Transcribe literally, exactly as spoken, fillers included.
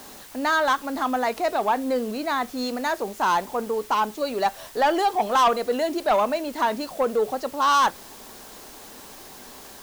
มันน่ารักมันทำอะไรแค่แบบว่าหนึ่งวินาทีมันน่าสงสารคนดูตามช่วยอยู่แล้วแล้วเรื่องของเราเนี่ยเป็นเรื่องที่แบบว่าไม่มีทางที่คนดูเขาจะพลาด